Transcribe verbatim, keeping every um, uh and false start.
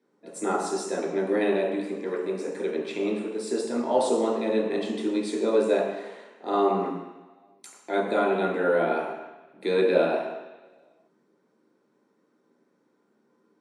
It's not systemic. Now, granted, I do think there were things that could have been changed with the system. Also, one thing I didn't mention two weeks ago is that um, I've got it under uh, good... Uh,